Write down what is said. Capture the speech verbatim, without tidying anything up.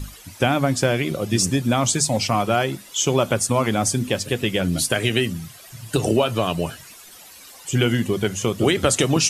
temps avant que ça arrive, a décidé de lancer son chandail sur la patinoire et lancer une casquette également. C'est arrivé droit devant moi. Tu l'as vu, toi, t'as vu ça, toi? Oui, parce que moi, je